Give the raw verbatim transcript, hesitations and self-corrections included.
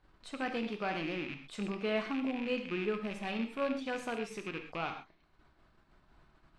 추가된 기관에는 중국의 항공 및 물류 회사인 프론티어 서비스 그룹과